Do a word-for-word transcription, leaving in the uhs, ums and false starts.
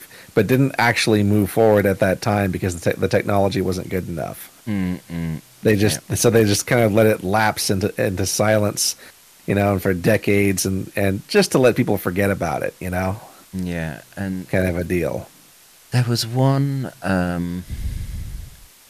but didn't actually move forward at that time because the, te- the technology wasn't good enough. Mm-mm. They just yeah. so they just kind of let it lapse into into silence, you know, for decades, and, and just to let people forget about it, you know. Yeah, and kind of a deal. There was one. Um,